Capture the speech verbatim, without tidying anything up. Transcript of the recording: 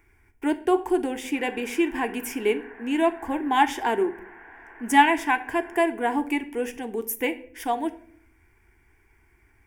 প্রত্যক্ষদর্শীরা বেশিরভাগই ছিলেন নিরক্ষর মার্শ আরব, যারা সাক্ষাৎকার গ্রাহকের প্রশ্ন বুঝতে সম